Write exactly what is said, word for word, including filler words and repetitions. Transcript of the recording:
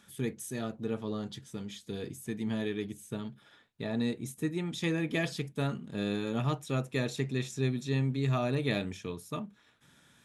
Sürekli seyahatlere falan çıksam, işte istediğim her yere gitsem. Yani istediğim şeyleri gerçekten e, rahat rahat gerçekleştirebileceğim bir hale gelmiş olsam.